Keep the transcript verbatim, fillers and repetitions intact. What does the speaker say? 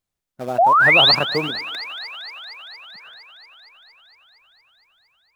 هبعتهم لك.